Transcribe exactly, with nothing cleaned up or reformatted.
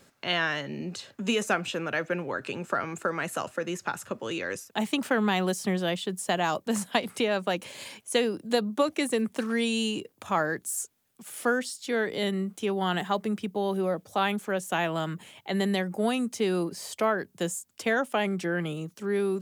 and the assumption that I've been working from for myself for these past couple of years. I think for my listeners, I should set out this idea of like, so the book is in three parts. First, you're in Tijuana helping people who are applying for asylum, and then they're going to start this terrifying journey through